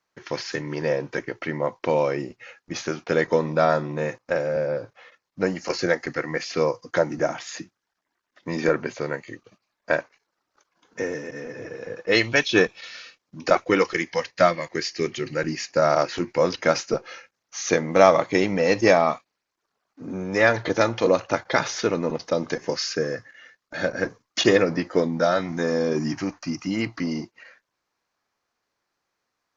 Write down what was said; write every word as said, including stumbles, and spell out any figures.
che fosse imminente, che prima o poi, viste tutte le condanne, eh, non gli fosse neanche permesso candidarsi. Non gli sarebbe stato neanche... eh. E, e invece, da quello che riportava questo giornalista sul podcast, sembrava che i media neanche tanto lo attaccassero, nonostante fosse eh, pieno di condanne di tutti i tipi.